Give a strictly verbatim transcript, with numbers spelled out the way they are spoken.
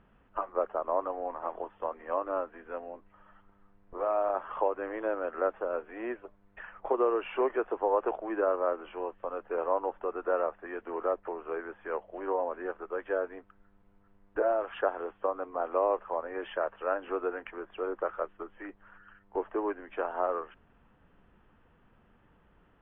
هموطنانمون، هم استانیان عزیزمون و خادمین ملت عزیز، خدا رو شکر اتفاقات خوبی در ورزش استان تهران افتاده. در هفته دولت پروژه‌های بسیار خوبی رو آماده افتتاح کردیم. در شهرستان ملارد خانه شطرنج رو داریم که به صورت تخصصی گفته بودیم که هر